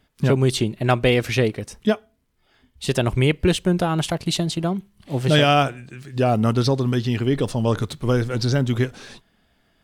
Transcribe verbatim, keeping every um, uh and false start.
Ja. Zo moet je het zien. En dan ben je verzekerd. Ja. Zit er nog meer pluspunten aan een startlicentie dan? Of is nou ja, dat... ja, nou dat is altijd een beetje ingewikkeld van welke. Er zijn natuurlijk.